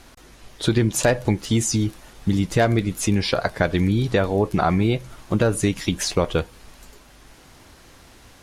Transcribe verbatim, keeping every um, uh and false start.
Zu dem Zeitpunkt hieß sie "Militärmedizinische Akademie der Roten Armee Unterseekriegsflotte".